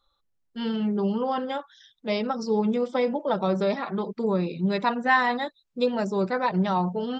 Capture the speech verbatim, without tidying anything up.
Ừ, đúng luôn nhá. Đấy, mặc dù như Facebook là có giới hạn độ tuổi người tham gia nhá, nhưng mà rồi các bạn nhỏ cũng